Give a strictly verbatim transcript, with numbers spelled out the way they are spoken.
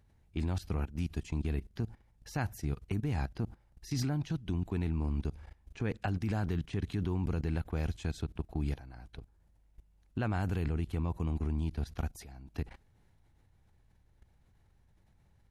Il nostro ardito cinghialetto, sazio e beato, si slanciò dunque nel mondo, cioè al di là del cerchio d'ombra della quercia sotto cui era nato. La madre lo richiamò con un grugnito straziante.